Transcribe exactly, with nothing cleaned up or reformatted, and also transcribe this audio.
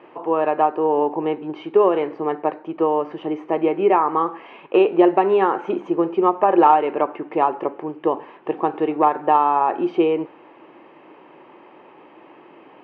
Dopo era dato come vincitore, insomma, il Partito Socialista di Edi Rama, e di Albania sì, si continua a parlare, però più che altro appunto per quanto riguarda i centri.